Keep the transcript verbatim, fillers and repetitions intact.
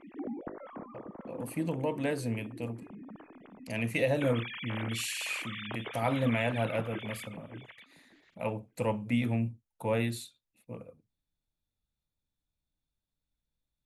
وفي طلاب لازم يتضربوا. يعني في أهالي ما بت- مش بتعلم عيالها الأدب مثلا، أو تربيهم كويس.